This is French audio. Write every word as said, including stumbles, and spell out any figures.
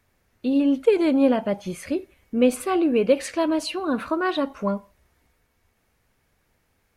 Il dédaignait la pâtisserie, mais saluait d'exclamations un fromage à point.